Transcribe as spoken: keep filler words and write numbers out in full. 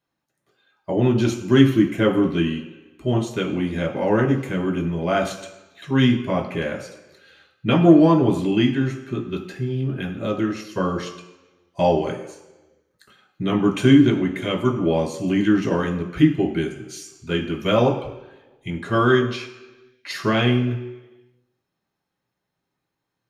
I want to just briefly cover the points that we have already covered in the last three podcasts. Number one was leaders put the team and others first, always. Number two that we covered was leaders are in the people business. They develop, encourage, train,